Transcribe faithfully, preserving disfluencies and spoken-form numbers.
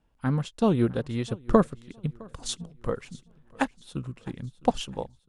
I must tell you that he is a perfectly impossible person. Absolutely impossible.